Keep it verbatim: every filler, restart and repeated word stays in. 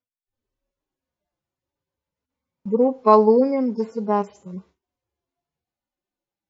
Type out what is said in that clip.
Группа Lumen государство.